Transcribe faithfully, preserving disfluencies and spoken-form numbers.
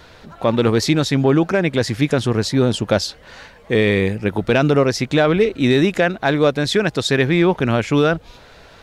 Cuando los vecinos se involucran y clasifican sus residuos en su casa, eh, recuperando lo reciclable y dedican algo de atención a estos seres vivos que nos ayudan